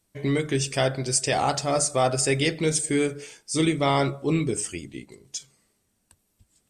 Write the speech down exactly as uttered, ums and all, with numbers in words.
Möglichkeiten des Theaters war das Ergebnis für Sullivan unbefriedigend.